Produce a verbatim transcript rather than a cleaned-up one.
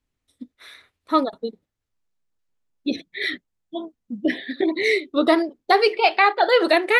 Tahu nggak sih? Iya. Bukan, tapi kayak katak, tapi bukan